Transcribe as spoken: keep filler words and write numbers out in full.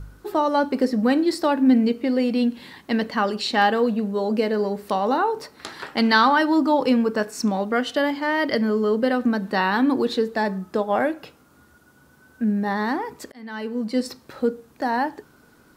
Fallout, because when you start manipulating a metallic shadow, you will get a little fallout. And now I will go in with that small brush that I had and a little bit of Madame, which is that dark matte, and I will just put that